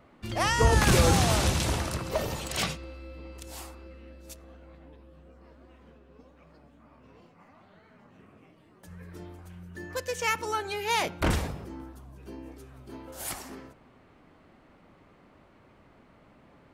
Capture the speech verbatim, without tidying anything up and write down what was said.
Put this apple on your head.